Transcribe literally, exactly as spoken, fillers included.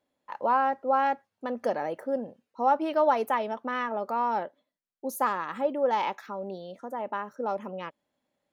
อะว่า ว่ามันเกิดอะไรขึ้น เพราะว่าพี่ก็ไว้ใจมาก ๆ แล้วก็อุตส่าห์ให้ดูแลแอ็กเคานต์นี้ เข้าใจเปล่า? คือเราทำงาน